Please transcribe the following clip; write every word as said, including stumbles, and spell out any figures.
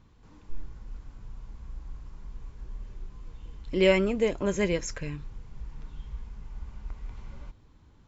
леонида лазаревская